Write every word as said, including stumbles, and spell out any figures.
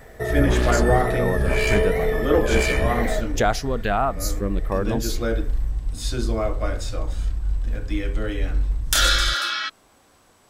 Finish by rocking a little bit of bottom. Joshua Dobbs uh, from the Cardinals. And then just let it sizzle out by itself at the very end.